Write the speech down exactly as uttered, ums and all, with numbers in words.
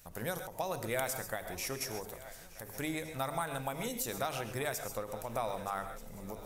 Например, попала грязь какая-то, еще чего-то. Так при нормальном моменте даже грязь, которая попадала на вот